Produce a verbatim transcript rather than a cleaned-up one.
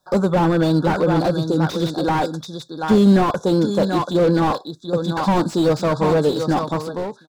other brown women, black women, everything, to just be like, do not think that if you're not, if you can't see yourself already, it's not possible.